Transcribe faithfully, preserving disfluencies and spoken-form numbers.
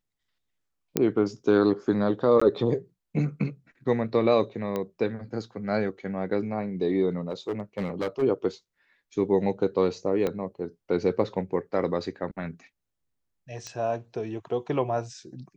Y pues de- al final cada vez que, como en todo lado, que no te metas con nadie o que no hagas nada indebido en una zona que no es la tuya, pues supongo que todo está bien, ¿no? Que te sepas comportar básicamente. Exacto, yo creo que lo más